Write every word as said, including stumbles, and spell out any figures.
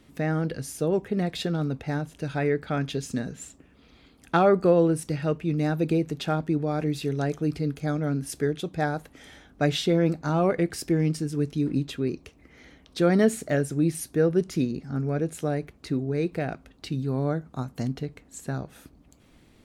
found a soul connection on the path to higher consciousness. Our goal is to help you navigate the choppy waters you're likely to encounter on the spiritual path by sharing our experiences with you each week. Join us as we spill the tea on what it's like to wake up to your authentic self.